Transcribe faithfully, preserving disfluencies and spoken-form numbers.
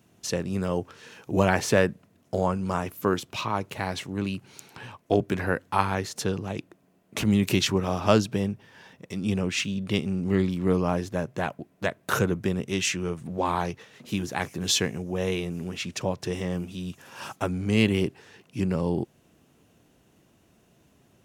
said, you know, what I said on my first podcast really opened her eyes to like communication with her husband. And, you know, she didn't really realize that that, that could have been an issue of why he was acting a certain way. And when she talked to him, he admitted, you know,